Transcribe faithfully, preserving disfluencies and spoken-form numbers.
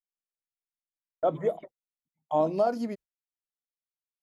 Ya, bir anlar gibi